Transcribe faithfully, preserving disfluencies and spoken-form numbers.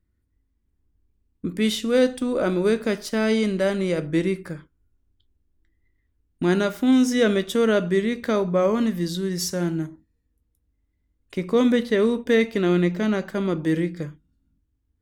Mpishi wetu ameweka chai ndani ya birika. Mwanafunzi amechora birika ubaoni vizuri sana. Kikombe cheupe kinaonekana kama birika.